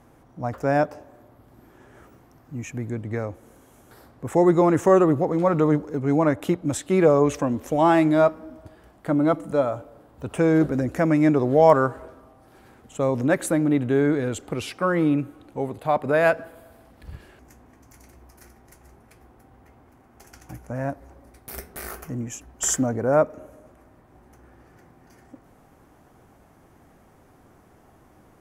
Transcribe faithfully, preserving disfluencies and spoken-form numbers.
like that. You should be good to go. Before we go any further, we, what we want to do is we want to keep mosquitoes from flying up, coming up the, the tube and then coming into the water. So the next thing we need to do is put a screen over the top of that, like that. Then you snug it up.